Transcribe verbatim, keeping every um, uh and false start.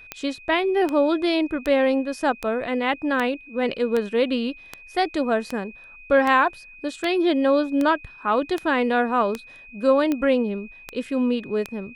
She spent the whole day in preparing the supper, and at night, when it was ready, said to her son, "Perhaps the stranger knows not how to find our house. Go and bring him, if you meet with him."